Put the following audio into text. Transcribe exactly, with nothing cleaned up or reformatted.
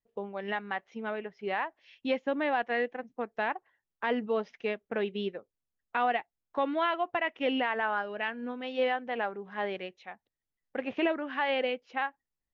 pongo en la máxima velocidad y eso me va a teletransportar al bosque prohibido. Ahora, ¿cómo hago para que la lavadora no me lleve ante la bruja derecha? Porque es que la bruja derecha